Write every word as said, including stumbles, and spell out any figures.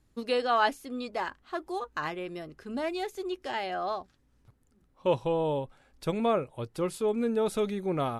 두 개가 왔습니다 하고 아래면 그만이었으니까요. 허허, 정말 어쩔 수 없는 녀석이구나.